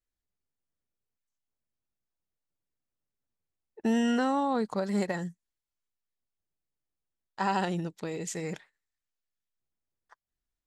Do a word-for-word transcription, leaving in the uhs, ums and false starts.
No, ¿y cuál era? Ay, no puede ser.